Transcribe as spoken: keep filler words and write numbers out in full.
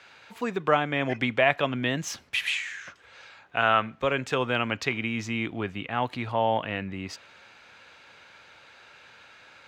Hopefully the Brine Man will be back on the mints. Um, but until then, I'm going to take it easy with the alcohol and the...